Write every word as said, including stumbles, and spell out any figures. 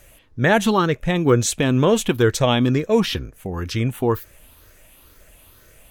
Magellanic penguins spend most of their time in the ocean, foraging for